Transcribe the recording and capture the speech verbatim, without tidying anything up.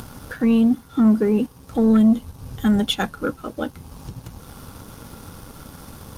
Ukraine, Hungary, Poland, and the Czech Republic.